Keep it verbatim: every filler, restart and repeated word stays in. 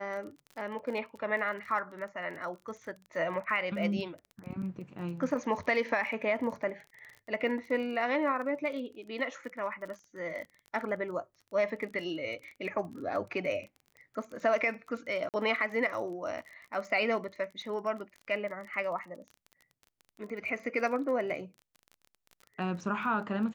ممكن يحكوا كمان عن حرب مثلا او قصة محارب امم قديمة، فهمتك، ايوه. قصص مختلفة، حكايات مختلفة. لكن في الأغاني العربية تلاقي بيناقشوا فكرة واحدة بس أغلب الوقت، وهي فكرة ال- الحب أو كده يعني. قص- سواء كانت قص- أغنية حزينة أو أو سعيدة وبتفرفش، هو برضو بتتكلم عن حاجة واحدة بس. انت بتحس كده برضو ولا ايه؟ آه، بصراحة كلامك